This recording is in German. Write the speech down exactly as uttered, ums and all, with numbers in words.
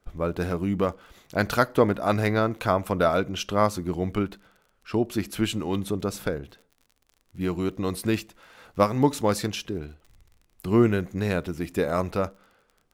Walter herüber. Ein Traktor mit Anhängern kam von der alten Straße gerumpelt, schob sich zwischen uns und das Feld. Wir rührten uns nicht, waren mucksmäuschenstill. Dröhnend näherte sich der Ernter.